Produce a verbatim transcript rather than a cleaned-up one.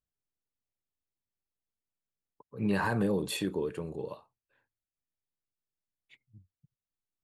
你还没有去过中国？